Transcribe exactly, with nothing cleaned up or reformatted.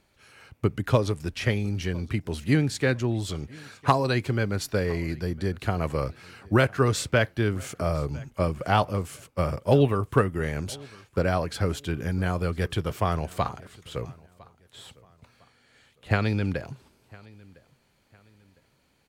But because of the change in people's viewing schedules and holiday commitments, they they did kind of a retrospective um, of out of uh, older programs that Alex hosted, and now they'll get to the final five. So, counting them down.